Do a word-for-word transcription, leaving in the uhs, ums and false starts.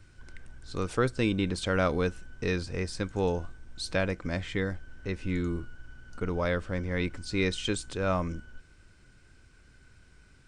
So the first thing you need to start out with is a simple static mesh here. If you go to wireframe here, you can see it's just um,